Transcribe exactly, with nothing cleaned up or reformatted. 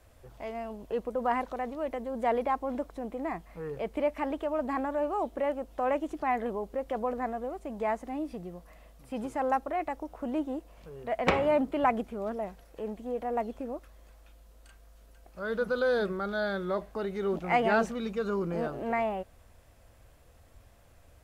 एपटू बाहर करा जिवो एटा जो जालीटा आपण देखुचंती ना एथिरे खाली केवल धान रहइबो ऊपर तळे किछि पानी रहइबो ऊपर केवल धान रहइबो से गैस रे ही सिजिवो सिजी साला परे एटा को खुली की एटा एम्ति लागिथिबो हला एम्ति की एटा लागिथिबो एटा तले माने लॉक करी की रहउछ गैस भी लीकेज हो नै नै